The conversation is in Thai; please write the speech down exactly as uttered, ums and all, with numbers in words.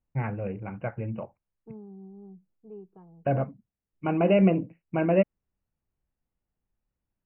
งานเลยหลังจากเรียนจบอืมดีจังแต่แบบมันไม่ได้เป็นมันไม่ได้